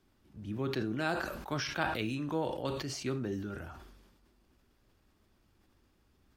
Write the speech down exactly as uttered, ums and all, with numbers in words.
Bibotedunak koska egingo ote zion beldurra.